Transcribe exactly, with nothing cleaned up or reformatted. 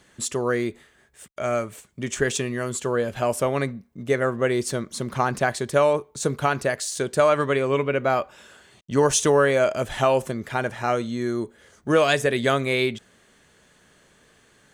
story of nutrition and your own story of health. So I want to give everybody some some context. So tell some context. So tell everybody a little bit about your story of health and kind of how you realized at a young age